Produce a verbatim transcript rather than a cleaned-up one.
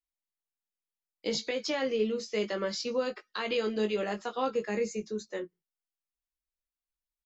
Espetxealdi luze eta masiboek are ondorio latzagoak ekarri zituzten.